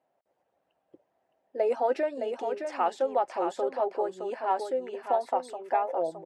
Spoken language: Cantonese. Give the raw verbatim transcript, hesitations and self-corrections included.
你可將意見、查詢或投訴透過以下書面方法送交我們。